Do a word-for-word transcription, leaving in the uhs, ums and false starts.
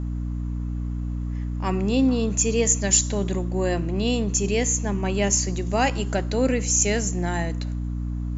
А мне не интересно, что другое, мне интересна моя судьба и который все знают.